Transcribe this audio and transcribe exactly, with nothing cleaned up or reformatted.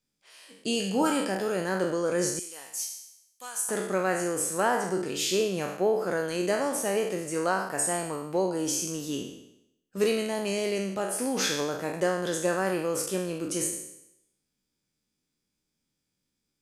и горе, которое надо было разделять. Пастор проводил свадьбы, крещения, похороны и давал советы в делах, касаемых Бога и семьи. Временами Эллен подслушивала, когда он разговаривал с кем-нибудь из